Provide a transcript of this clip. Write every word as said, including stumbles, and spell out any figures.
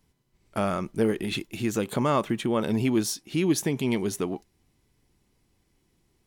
um, they were, he, he's like, come out, three, two, one. And he was, he was thinking it was the